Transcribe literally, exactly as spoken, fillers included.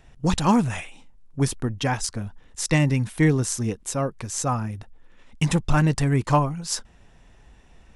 "What are they?" whispered Jaska, standing fearlessly at Sarka's side. "Interplanetary cars?"